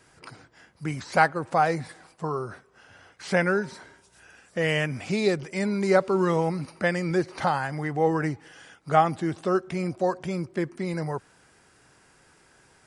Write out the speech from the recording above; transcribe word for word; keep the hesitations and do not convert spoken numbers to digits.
be sacrificed for sinners. And he is in the upper room spending this time. We've already gone through thirteen, fourteen, fifteen, and we're